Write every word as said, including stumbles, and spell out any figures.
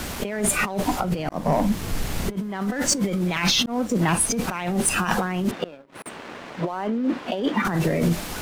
there is help available. The number to the National Domestic Violence Hotline is one eight hundred